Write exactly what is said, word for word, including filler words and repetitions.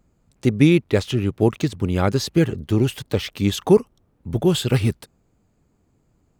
طبی test report کس بنیادس پیٹھ درست تشخیص کوٚر، بہٕ گوس رہِتھ ۔